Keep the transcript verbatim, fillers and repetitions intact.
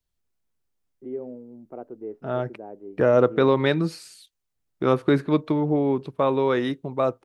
Seria um prato desse na Ah, cidade aí. cara, pelo menos pelas coisas que tu, tu falou aí, com batata.